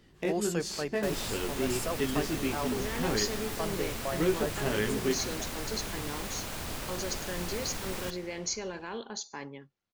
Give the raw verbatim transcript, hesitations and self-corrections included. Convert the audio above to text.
Edmund also played bass on the self-titled album, funded by wrote a poem which... pels estrangers, els estrangers amb residència legal a Espanya.